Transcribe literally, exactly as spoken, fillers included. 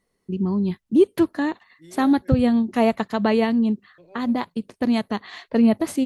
di maunya gitu Kak, Iya sama tuh kan? yang kayak kakak bayangin, ada itu ternyata ternyata si